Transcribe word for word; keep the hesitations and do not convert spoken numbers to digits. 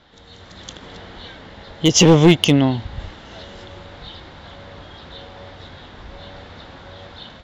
Я тебя выкину